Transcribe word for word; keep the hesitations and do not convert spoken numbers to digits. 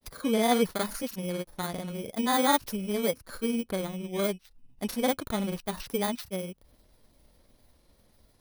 clearly frustrating with finally, and I love to hear it creeping in the woods and to look upon this dusky landscape.